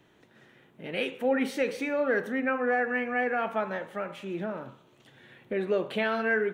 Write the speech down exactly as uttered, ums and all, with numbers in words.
And eight forty-six, see those are three numbers I rang right off on that front sheet, huh? Here's a little calendar.